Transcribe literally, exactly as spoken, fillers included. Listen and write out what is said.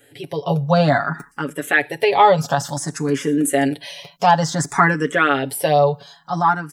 people aware of the fact that they are in stressful situations, and that is just part of the job. So a lot of